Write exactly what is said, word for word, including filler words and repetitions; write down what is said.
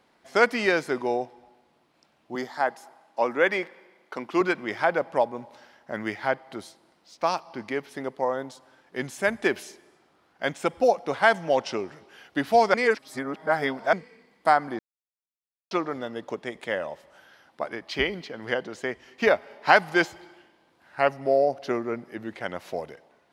thirty years ago, we had already concluded we had a problem, and we had to start to give Singaporeans incentives and support to have more children. Before that, families, children, and they could take care of. But it changed, and we had to say, here, have this, have more children if you can afford it.